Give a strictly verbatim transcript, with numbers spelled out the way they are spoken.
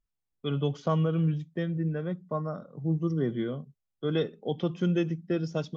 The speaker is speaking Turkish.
Böyle doksanların müziklerini dinlemek bana huzur veriyor. Böyle ototune dedikleri saçma